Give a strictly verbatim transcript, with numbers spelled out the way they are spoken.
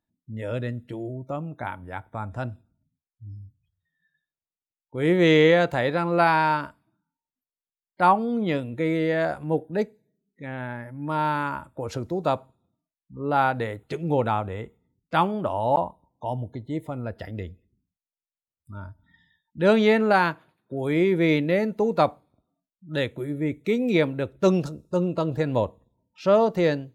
nhớ đến chú tâm cảm giác toàn thân. Quý vị thấy rằng là trong những cái mục đích mà của sự tu tập là để chứng ngộ đạo đế, trong đó có một cái chi phần là chánh định. À, đương nhiên là quý vị nên tu tập để quý vị kinh nghiệm được từng từng tầng thiền một, sơ thiền,